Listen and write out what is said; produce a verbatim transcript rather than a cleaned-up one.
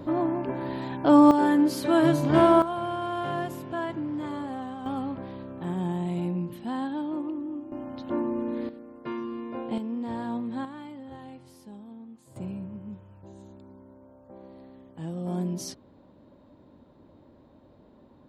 Once was lost, but now I'm found, and now my life song sings. I once